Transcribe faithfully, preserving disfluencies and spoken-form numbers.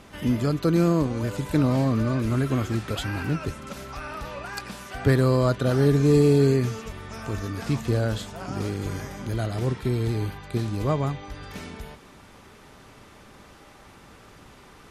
Yo, Antonio, decir que no, no, no le conocí personalmente, pero a través de, pues de noticias, de, de la labor que, que él llevaba,